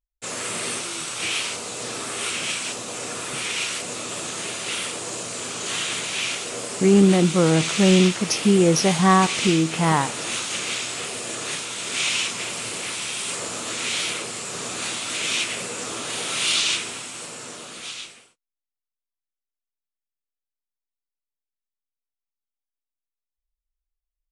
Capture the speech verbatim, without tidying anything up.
Remember, a clean kitty is a happy cat.